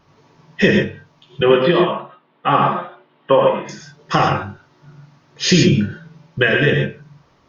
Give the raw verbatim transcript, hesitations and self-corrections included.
Hyn, newyddion, ar, doedd, pan, llun, melyn.